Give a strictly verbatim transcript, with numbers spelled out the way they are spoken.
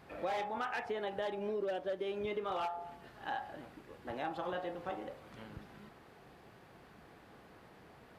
waaye bu ma agsee nag daal di muuruwaata day ñu di ma wax ah da ngay am soxla te du faju de